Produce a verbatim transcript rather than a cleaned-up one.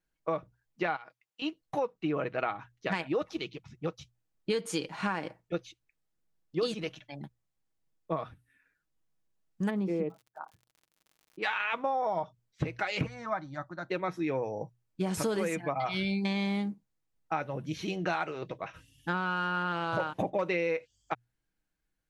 うん、じゃあ、いっこって言われたら、じゃあ、はい、予知できます。予知。予知、はい。予知。予知できる。いいね、うん。何しますか？いやーもう、世界平和に役立てますよ。いや、そうですよね。あの、地震があるとか。ああ。こ、ここで、